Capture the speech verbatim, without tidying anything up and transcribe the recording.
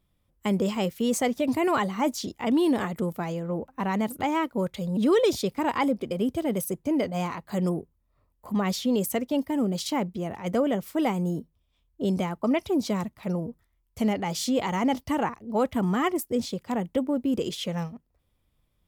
An dai haifi Sarkin Kano Alhaji Aminu Ado Bayero a ranar ɗaya ga watan Yulin shekarar alif da ɗari tara da sittin da ɗaya a Kano, kuma shi ne Sarkin Kano na sha biyar a daular Fulani, inda gwamnatin jihar Kano ta naɗa shi a ranar tara ga watan Maris ɗin shekarar dubu biyu da ashirin.